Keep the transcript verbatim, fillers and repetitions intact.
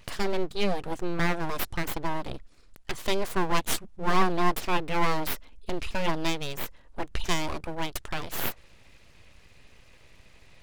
commandeered with marvelous possibility, a thing for which Royal Military Bureaus, imperial navies, would pay a great price.